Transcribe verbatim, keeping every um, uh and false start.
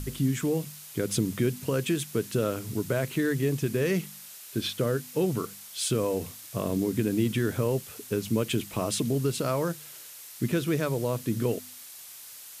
Like usual, got some good pledges, but uh, we're back here again today to start over. So um, we're going to need your help as much as possible this hour because we have a lofty goal.